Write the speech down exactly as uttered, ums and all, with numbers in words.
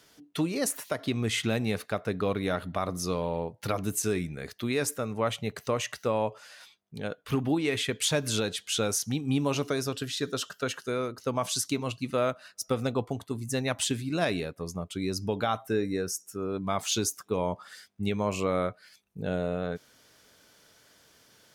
Tu jest takie myślenie w kategoriach bardzo tradycyjnych. Tu jest ten właśnie ktoś, kto próbuje się przedrzeć przez, mimo że to jest oczywiście też ktoś, kto, kto ma wszystkie możliwe z pewnego punktu widzenia przywileje, to znaczy jest bogaty, jest, ma wszystko, nie może...